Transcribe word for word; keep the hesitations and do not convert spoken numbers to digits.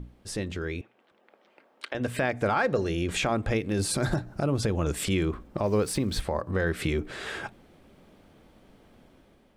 this injury. And the fact that I believe Sean Payton is, I don't want to say one of the few, although it seems far, very few,